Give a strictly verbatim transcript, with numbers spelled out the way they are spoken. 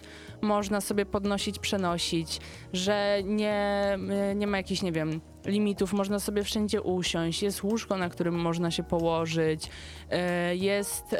można sobie podnosić, przenosić, że nie, nie ma jakichś, nie wiem, limitów, można sobie wszędzie usiąść, jest łóżko, na którym można się położyć, jest